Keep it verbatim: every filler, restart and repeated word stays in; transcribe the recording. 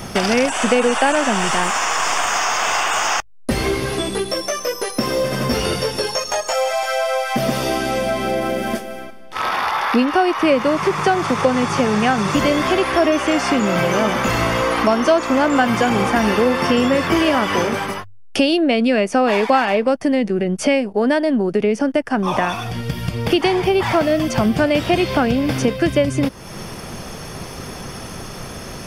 을 그대로 따라갑니다. 윈터히트에도 특정 조건을 채우면 히든 캐릭터를 쓸 수 있는데요. 먼저 종합만점 이상으로 게임을 클리어하고 게임 메뉴에서 엘과 알 버튼을 누른 채 원하는 모드를 선택합니다. 히든 캐릭터는 전편의 캐릭터인 제프 젠슨